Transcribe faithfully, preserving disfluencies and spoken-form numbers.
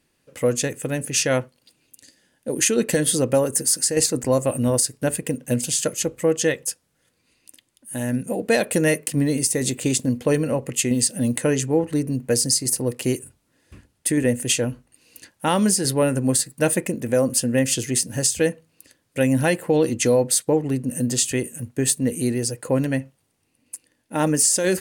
project for Renfrewshire. It will show the Council's ability to successfully deliver another significant infrastructure project. Um, it will better connect communities to education and employment opportunities and encourage world-leading businesses to locate to Renfrewshire. Armans is one of the most significant developments in Renfrewshire's recent history, bringing high-quality jobs, world-leading industry and boosting the area's economy. Armans South